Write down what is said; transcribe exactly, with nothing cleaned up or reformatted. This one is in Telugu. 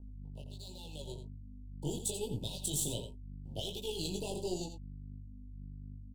పండుగగా ఉన్నావు, కూర్చొని మ్యాచ్ చూస్తున్నావు, బయటకు వెళ్ళి ఎందుకు ఆడుకోవు?